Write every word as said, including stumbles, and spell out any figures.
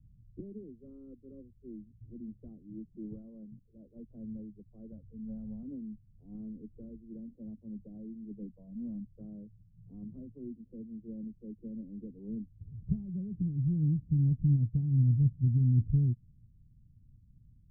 Yeah, it is, uh, but obviously we didn't start the year too well, and that, they came ready to play that in round one, and um, it shows if you don't turn up on the day, you can get beat by anyone. So um, hopefully we can turn things around this weekend and get the win. Craig, I reckon it was really interesting watching that game, and I've watched it again this week.